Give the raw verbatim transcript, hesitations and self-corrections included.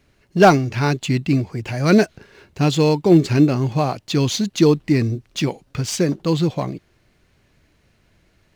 让他决定回台湾了。他说共产党话 九十九点九 百分之 都是谎言。